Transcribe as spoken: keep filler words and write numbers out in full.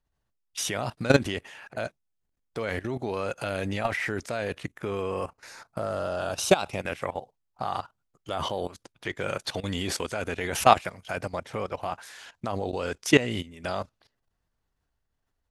行啊，没问题。呃，对，如果呃你要是在这个呃夏天的时候啊，然后这个从你所在的这个萨省来到 Montreal 的话，那么我建议你呢。